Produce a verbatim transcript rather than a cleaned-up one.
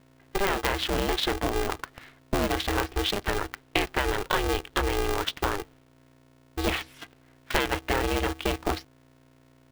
Ráadásul le se bomlok, újra se hasznosítanak, értelmem annyi, amennyi most van. Yes! Felvette a Jera kékuszt.